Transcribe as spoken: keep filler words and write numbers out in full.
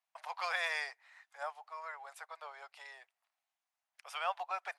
un poco de... Me da un poco de vergüenza cuando veo que... O sea, me da un poco de pena